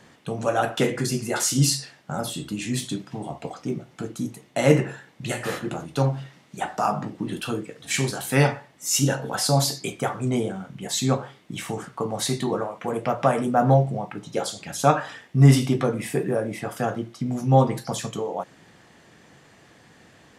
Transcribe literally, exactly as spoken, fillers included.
Donc voilà quelques exercices, hein, c'était juste pour apporter ma petite aide, bien que la plupart du temps, il n'y a pas beaucoup de trucs, de choses à faire si la croissance est terminée. Hein. Bien sûr, il faut commencer tôt. Alors pour les papas et les mamans qui ont un petit garçon qui a ça, n'hésitez pas à lui, faire, à lui faire faire des petits mouvements d'expansion thoracique.